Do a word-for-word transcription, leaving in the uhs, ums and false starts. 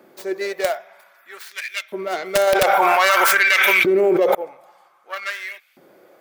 سديدا يصلح لكم أعمالكم ويغفر لكم ذنوبكم ومن